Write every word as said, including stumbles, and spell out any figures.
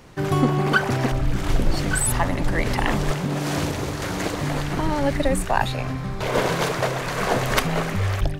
She's having a great time. Oh, look at her splashing.